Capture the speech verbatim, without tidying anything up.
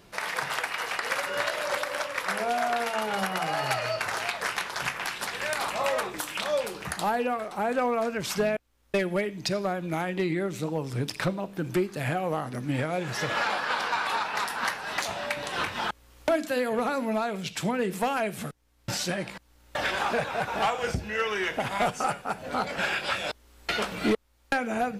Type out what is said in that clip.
I don't, I don't understand. They wait until I'm ninety years old to come up and beat the hell out of me. I just, weren't they around when I was twenty-five, for God's sake? I was merely a concept. Yeah, and